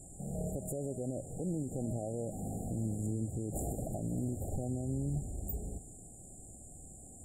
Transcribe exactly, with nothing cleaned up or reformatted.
Ich habe sehr, sehr gerne unten in die Kommentare, wie sind wir jetzt angekommen.